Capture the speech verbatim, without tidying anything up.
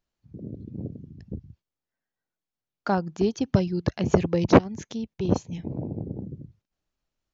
как дети поют азербайджанские песни